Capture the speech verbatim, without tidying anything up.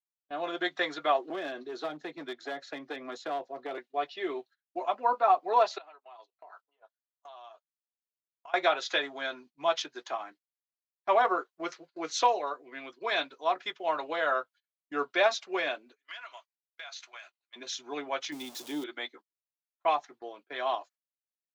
And one of the big things about wind is I'm thinking the exact same thing myself. I've got to, like you, we're, we're about, we're less than one hundred miles apart. Yeah. Uh, I got a steady wind much of the time. However, with, with solar, I mean, with wind, a lot of people aren't aware your best wind, minimum best wind, I mean, this is really what you need to do to make it profitable and pay off,